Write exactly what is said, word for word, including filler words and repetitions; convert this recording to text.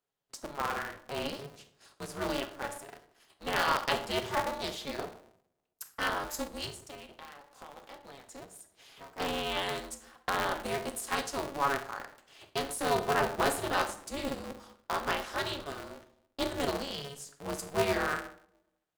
to the modern age was really impressive. Now, I did have an issue. Um, so we stayed at Paula Atlantis, and um, there, it's tied to a water park. And so what I wasn't about to do on my honeymoon in the Middle East was wear